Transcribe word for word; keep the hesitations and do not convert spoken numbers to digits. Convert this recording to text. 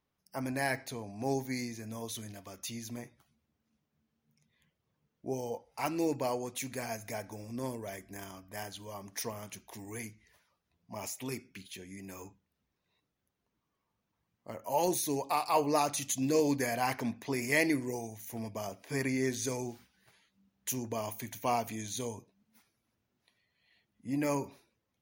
I'm an actor in movies and also in advertisement. Well, I know about what you guys got going on right now. That's why I'm trying to create my sleep picture, you know. But also, I, I would like you to know that I can play any role from about thirty years old to about fifty-five years old. You know,